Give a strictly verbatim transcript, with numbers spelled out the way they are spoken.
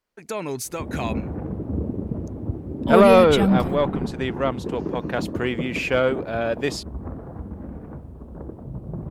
McDonalds dot com. Hello and welcome to the Rams Talk Podcast preview show. Uh, this